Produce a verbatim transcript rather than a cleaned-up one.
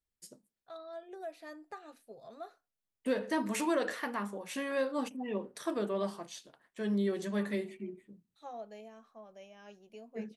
啊，乐山大佛吗？对，但不是为了看大佛，是因为乐山有特别多的好吃的，就你有机会可以去一去。好的呀，好的呀，一定会去